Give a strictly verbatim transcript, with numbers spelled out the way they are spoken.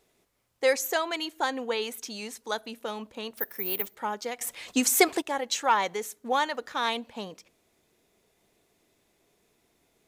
There are so many fun ways to use fluffy foam paint for creative projects. You've simply got to try this one-of-a-kind paint.